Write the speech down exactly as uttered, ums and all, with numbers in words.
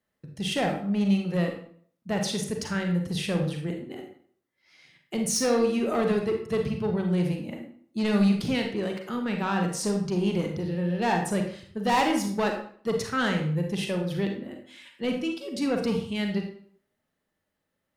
the show, meaning that that's just the time that the show was written in. And so you, or that the, the people were living in. You know, you can't be like, oh my God, it's so dated, da, da, da, da. It's like, that is what the time that the show was written in. And I think you do have to hand it